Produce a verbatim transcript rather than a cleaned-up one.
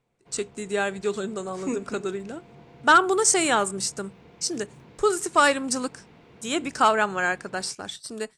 çektiği diğer videolarından anladığım kadarıyla. Ben buna şey yazmıştım. Şimdi pozitif ayrımcılık diye bir kavram var arkadaşlar. Şimdi